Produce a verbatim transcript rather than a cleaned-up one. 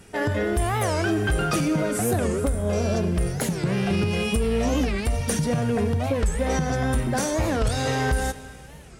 Angan jiwa seperti jalur pegangan.